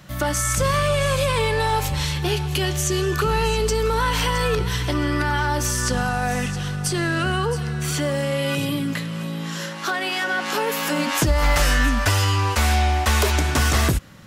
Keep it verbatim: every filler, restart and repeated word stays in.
If I say it enough, it gets ingrained in my head, and I start to think, honey, I'm a perfect ten.